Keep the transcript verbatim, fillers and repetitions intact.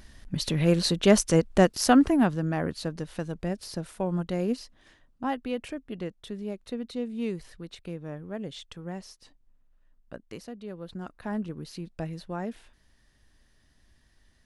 Mister Hale suggested that something of the merits of the feather-beds of former days might be attributed to the activity of youth, which gave a relish to rest. But this idea was not kindly received by his wife.